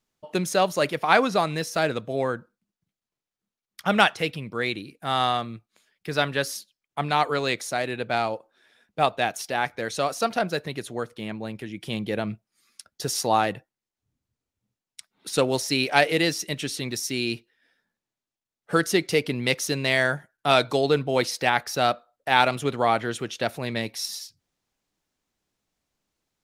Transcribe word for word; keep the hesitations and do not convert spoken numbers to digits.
themselves. Like if I was on this side of the board, I'm not taking Brady um, because I'm just, I'm not really excited about, about that stack there. So sometimes I think it's worth gambling because you can get them to slide. So we'll see. I, it is interesting to see Herzig taking Mixon there. Uh, Golden Boy stacks up Adams with Rodgers, which definitely makes